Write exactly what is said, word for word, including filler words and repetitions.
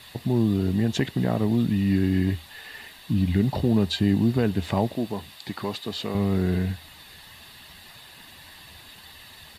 op mod mere end seks milliarder ud i, øh, i lønkroner til udvalgte faggrupper. Det koster så... Øh,